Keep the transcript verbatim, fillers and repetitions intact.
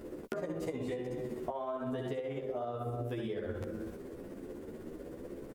contingent on the day of the year.